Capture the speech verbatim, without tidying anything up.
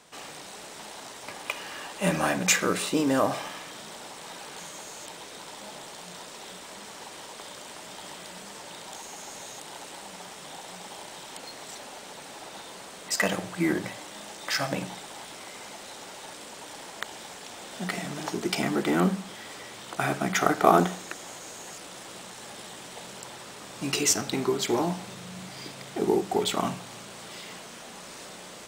and my mature female. It's got a weird drumming. Okay, I'm going to put the camera down. I have my tripod in case something goes wrong. It will goes wrong.